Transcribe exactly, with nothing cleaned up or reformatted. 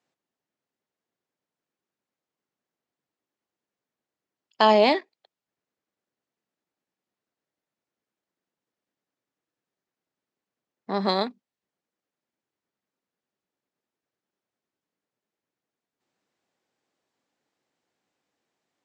Ah, é? Aham.